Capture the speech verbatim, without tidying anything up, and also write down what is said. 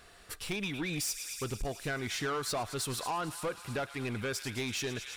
Katie Reese with the Polk County Sheriff's Office was on foot conducting an investigation